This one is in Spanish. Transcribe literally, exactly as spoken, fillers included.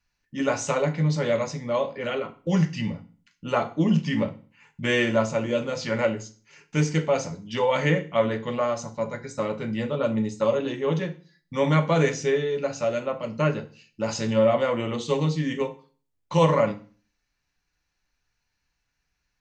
Y la sala que nos habían asignado era la última, la última de las salidas nacionales. Entonces, ¿qué pasa? Yo bajé, hablé con la azafata que estaba atendiendo, la administradora, y le dije, oye, no me aparece la sala en la pantalla. La señora me abrió los ojos y dijo, corran.